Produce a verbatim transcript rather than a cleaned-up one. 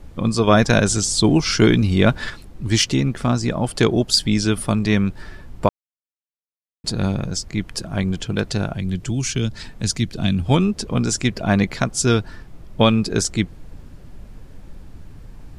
und so weiter. Es ist so schön hier. Wir stehen quasi auf der Obstwiese von dem Bau. Äh, es gibt eigene Toilette, eigene Dusche, es gibt einen Hund und es gibt eine Katze und es gibt